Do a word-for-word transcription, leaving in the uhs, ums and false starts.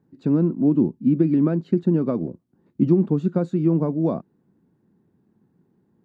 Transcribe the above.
시청은 모두 이백일만 칠천여 가구, 이 중 도시가스 이용 가구가